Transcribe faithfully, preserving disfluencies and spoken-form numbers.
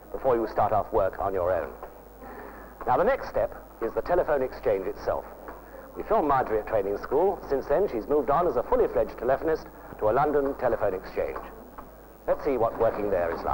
before you start off work on your own. Now, the next step is the telephone exchange itself. We filmed Marjorie at training school. Since then, she's moved on as a fully fledged telephonist to a London telephone exchange. Let's see what working there is like.